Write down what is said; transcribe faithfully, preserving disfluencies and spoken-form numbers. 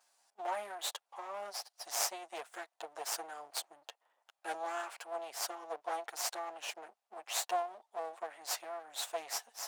Myers paused to see the effect of this announcement, and laughed when he saw the blank astonishment which stole over his hearers' faces.